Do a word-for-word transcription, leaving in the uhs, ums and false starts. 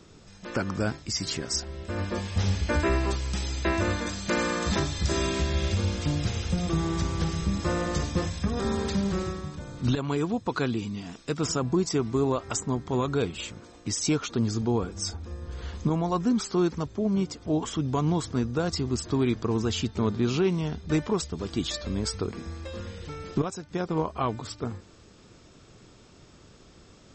Тогда и сейчас. Для моего поколения это событие было основополагающим, из тех, что не забываются. Но молодым стоит напомнить о судьбоносной дате в истории правозащитного движения, да и просто в отечественной истории. двадцать пятого августа